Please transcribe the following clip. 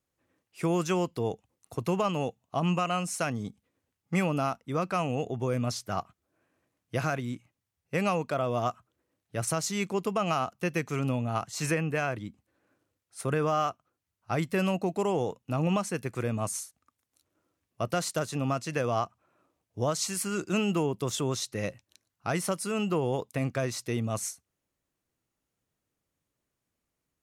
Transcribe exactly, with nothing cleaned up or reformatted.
表情と言葉のアンバランスさに妙な違和感を覚えました。やはり笑顔からは優しい言葉が出てくるのが自然であり、それは相手の心を和ませてくれます。私たちの町ではオアシス運動と称して挨拶運動を展開しています。